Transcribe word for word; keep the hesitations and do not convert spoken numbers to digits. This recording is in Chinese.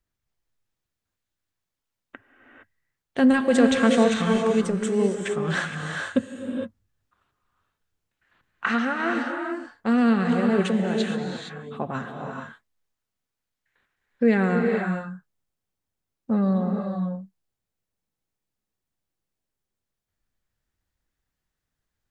但它会叫叉烧肠，它不会叫猪肉肠啊。啊啊，原来有这么大的差异，好吧？对呀，嗯。